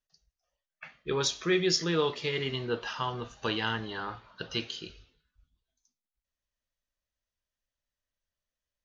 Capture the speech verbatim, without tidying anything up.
It was previously located in the town of Bayania, Attiki.